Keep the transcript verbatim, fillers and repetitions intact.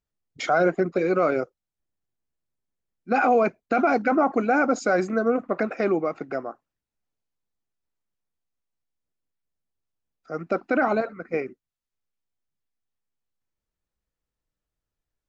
مش عارف انت ايه رأيك؟ لا هو تبع الجامعة كلها، بس عايزين نعمله في مكان حلو بقى في الجامعة. فانت اقترح عليا المكان.